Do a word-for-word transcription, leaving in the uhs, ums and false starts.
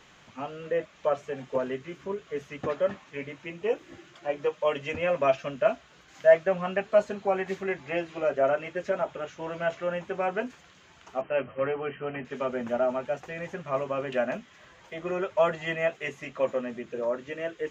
Hundred percent কোয়ালিটিফুল AC cotton three D প্রিন্টের একদম original ভার্সনটা। একদম হান্ড্রেড পার্সেন্ট কোয়ালিটিফুলের ড্রেসগুলো যারা নিতে চান আপনারা শোরুমে আসলেও নিতে পারবেন, আপনারা ঘরে বসেও নিতে পারবেন। যারা আমার কাছ থেকে নিয়েছেন ভালোভাবে জানেন এগুলো হলো অরিজিনাল এসি কটনের ভিতরে, অরিজিনাল